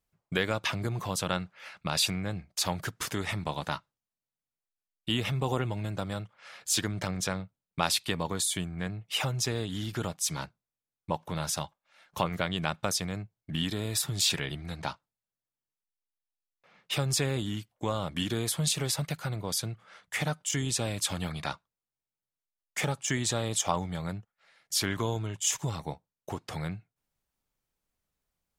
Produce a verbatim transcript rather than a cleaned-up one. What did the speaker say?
내가 방금 거절한 맛있는 정크푸드 햄버거다. 이 햄버거를 먹는다면 지금 당장 맛있게 먹을 수 있는 현재의 이익을 얻지만 먹고 나서 건강이 나빠지는 미래의 손실을 입는다. 현재의 이익과 미래의 손실을 선택하는 것은 쾌락주의자의 전형이다. 쾌락주의자의 좌우명은 즐거움을 추구하고 고통은